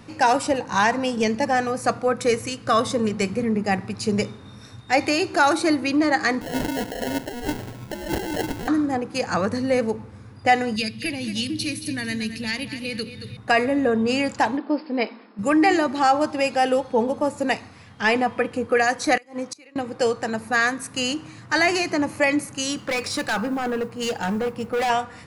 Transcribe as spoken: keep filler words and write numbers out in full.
Kaushal army ఎంతగానో support చేసి కౌశల్ని దగ్గరుండి గడిపించింది. అయితే కౌశల్ విన్నర్ అని ఆనందానికి అవధులేవు. తను ఎక్కడ ఏం చేస్తున్నాననే క్లారిటీ లేదు. కళ్ళల్లో నీళ్లు తన్నుకొస్తున్నాయి, గుండెల్లో భావోద్వేగాలు పొంగుకొస్తున్నాయి. అయినప్పటికీ కూడా చెరగని చిరునవ్వుతో తన ఫ్యాన్స్కి అలాగే తన ఫ్రెండ్స్కి ప్రేక్షక అభిమానులకి అందరికీ కూడా